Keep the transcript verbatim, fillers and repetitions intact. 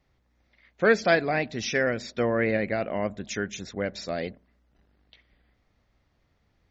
First, I'd like to share a story I got off the church's website.